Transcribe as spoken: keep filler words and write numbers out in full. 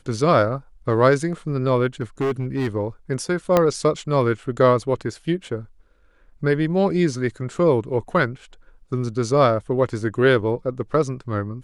desire, arising from the knowledge of good and evil, in so far as such knowledge regards what is future, may be more easily controlled or quenched than the desire for what is agreeable at the present moment.